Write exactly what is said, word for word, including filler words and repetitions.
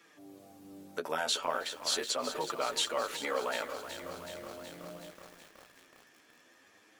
The glass heart sits on the polka dot scarf near a lamp.